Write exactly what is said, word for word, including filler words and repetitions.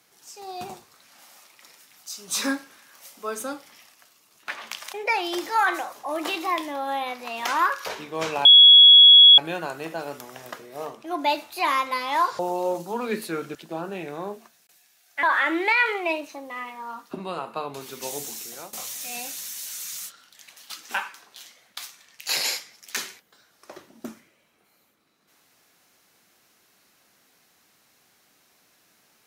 진짜? 벌써? 근데 이건 어디다 넣어야 돼요? 이걸 라면 안에다가 넣어야 돼요. 이거 맵지 않아요? 어 모르겠어요. 맵기도 하네요. 어, 안 매운 냄새 나요. 한번 아빠가 먼저 먹어볼게요. 네. 아.